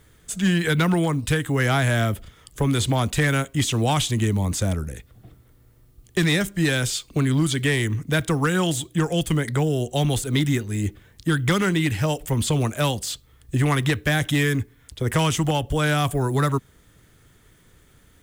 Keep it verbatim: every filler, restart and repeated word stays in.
That's the uh, number one takeaway I have from this Montana-Eastern Washington game on Saturday. In the F B S, when you lose a game, that derails your ultimate goal almost immediately. You're going to need help from someone else if you want to get back in to the college football playoff or whatever